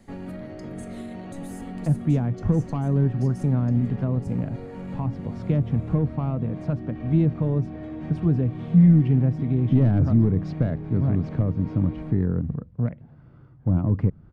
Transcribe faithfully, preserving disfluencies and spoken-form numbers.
F B I profilers working on developing a possible sketch and profile. They had suspect vehicles. This was a huge investigation. Yeah, as you would expect, because right. it was causing so much fear. And right. Wow, okay.